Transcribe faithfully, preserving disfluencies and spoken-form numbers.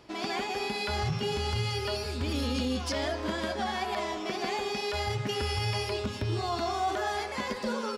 बीच भवर में मोहन तुम